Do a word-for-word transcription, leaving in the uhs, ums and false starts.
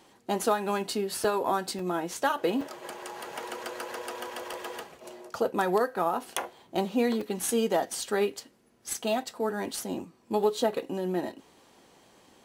And so I'm going to sew onto my stopping, clip my work off, and here you can see that straight scant quarter inch seam. Well, we'll check it in a minute.